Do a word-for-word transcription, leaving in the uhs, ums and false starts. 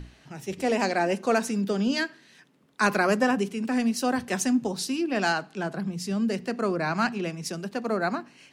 Así es que les agradezco la sintonía a través de las distintas emisoras que hacen posible la, la transmisión de este programa y la emisión de este programa